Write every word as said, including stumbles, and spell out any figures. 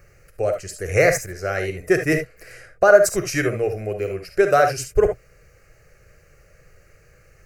Transportes Terrestres, a A N T T, para discutir o novo modelo de pedágios proposto